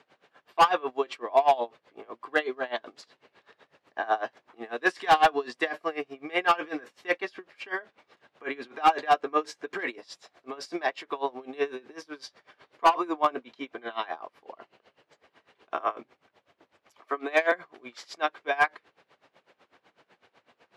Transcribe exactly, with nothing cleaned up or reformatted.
five of which were all, you know, gray Rams. Uh, you know, this guy was definitely, he may not have been the thickest for sure, but he was without a doubt the most, the prettiest, the most symmetrical, and we knew that this was probably the one to be keeping an eye out for. Um, from there, we snuck back